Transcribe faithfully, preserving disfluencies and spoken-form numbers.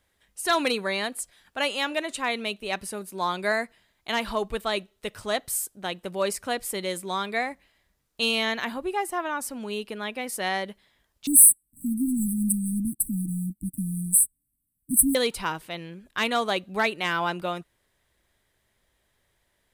So many rants, but I am going to try and make the episodes longer, and I hope with, like, the clips, like the voice clips, it is longer, and I hope you guys have an awesome week, and like I said, just it's really tough, and I know, like, right now I'm going